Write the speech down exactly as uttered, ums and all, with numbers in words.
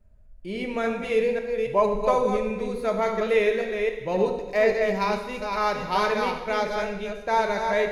ई मंदिर बहुत हिंदू सभक लेल बहुत ऐतिहासिक आ धार्मिक प्रासंगिकता रखैत